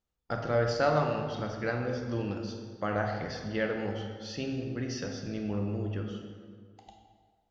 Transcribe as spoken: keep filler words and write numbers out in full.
Atravesábamos las grandes dunas, parajes yermos sin brisas ni murmullos.